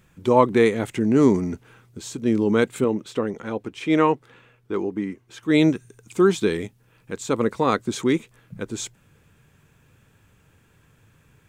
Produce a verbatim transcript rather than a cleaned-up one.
Dog Day Afternoon, the Sidney Lumet film starring Al Pacino that will be screened Thursday at seven o'clock this week at the